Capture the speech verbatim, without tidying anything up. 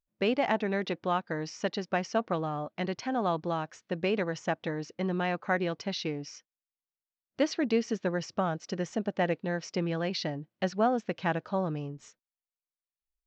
Beta-adrenergic blockers such as bisoprolol and atenolol blocks the beta receptors in the myocardial tissues. This reduces the response to the sympathetic nerve stimulation, as well as the catecholamines.